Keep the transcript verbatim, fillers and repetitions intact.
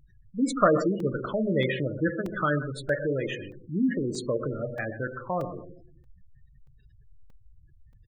These crises were the culmination of different kinds of speculation, usually spoken of as their causes.